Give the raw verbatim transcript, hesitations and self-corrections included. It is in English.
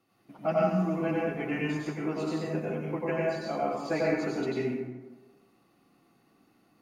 unproven evidence to question the importance of psychology.